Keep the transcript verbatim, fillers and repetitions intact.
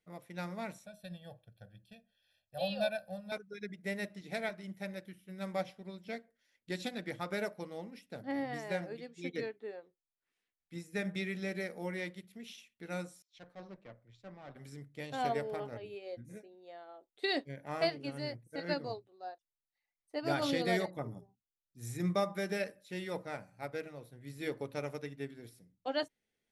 Ama filan varsa senin yoktur tabii ki. Ya E yok. onlara onları böyle bir denetleyici herhalde internet üstünden başvurulacak. Geçen de bir habere konu olmuş da He, bizden öyle bir şey birileri gördüm. bizden birileri oraya gitmiş biraz çakallık yapmışlar. Malum bizim gençler Allah yaparlar iyi böyle. etsin ya. Tüh, E, amin herkese amin. Öyle sebep oldu. oldular. Sebep Ya şeyde oluyorlar yok ama. herkese. Zimbabwe'de şey yok ha. Haberin olsun. Vize yok. O tarafa da gidebilirsin. Orası